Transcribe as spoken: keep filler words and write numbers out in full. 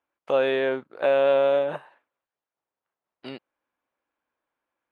طيب آآ إمم.